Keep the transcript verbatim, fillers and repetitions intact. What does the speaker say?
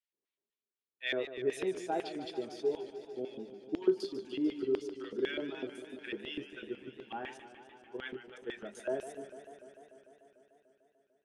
É, o recente site que a gente lançou, com cursos, livros, programas, entrevistas e muito mais, recomendo que vocês acessem.